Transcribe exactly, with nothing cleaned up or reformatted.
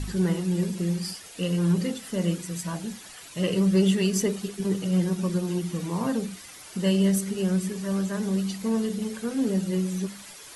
né? Meu Deus, é muita diferença, sabe? É, eu vejo isso aqui é, no condomínio que eu moro, que daí as crianças, elas à noite estão ali brincando, e às vezes